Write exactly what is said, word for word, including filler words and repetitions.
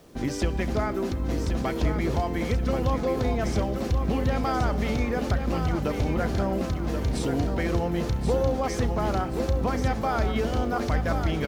E seu teclado, e seu Batime Robin entrou logo em ação. Mulher Maravilha, Tacanilda, Furacão, Super-Homem, voa sem parar. Vai minha baiana, pai da pinga.